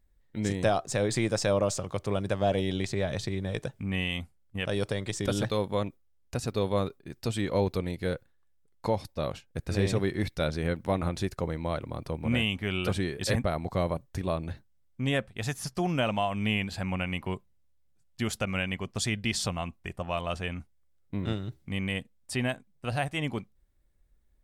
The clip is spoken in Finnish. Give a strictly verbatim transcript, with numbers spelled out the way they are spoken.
Niin. Sitten se, siitä seuraavassa alkoi tulla niitä värillisiä esineitä. Niin. Jep. Tai jotenkin silleen. Tässä tuo vaan, tässä tuo vaan tosi outo niinkö kohtaus, että se niin. ei sovi yhtään siihen vanhan sitcomin maailmaan tuommoinen niin, kyllä. tosi sen... epämukava tilanne. Jep, ja sitten se tunnelma on niin semmoinen niinku, just tämmöinen niinku tosi dissonantti tavallaan siinä. Mm. Niin, niin siinä tässä heti niinku